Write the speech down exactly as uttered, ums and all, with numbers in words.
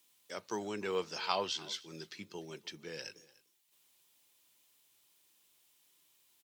upper window of the houses when the people went to bed.